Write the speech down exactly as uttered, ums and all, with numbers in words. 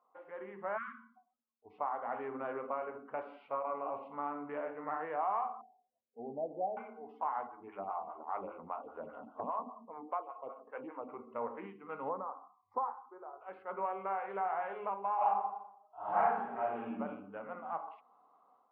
شريفا وصعد علي بن أبي طالب كسر الأصنام بأجمعها ونزل وصعد بلال على المأذنة. انطلقت كلمة التوحيد من هنا. صح بلال أشهد أن لا إله إلا الله. أهل البلدة من أقصى